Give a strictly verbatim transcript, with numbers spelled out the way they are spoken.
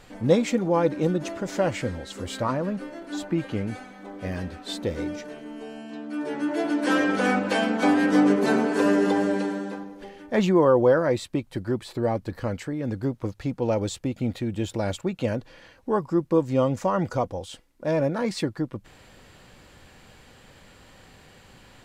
Nationwide image professionals for styling, speaking, and stage. As you are aware, I speak to groups throughout the country, and the group of people I was speaking to just last weekend were a group of young farm couples, and a nicer group of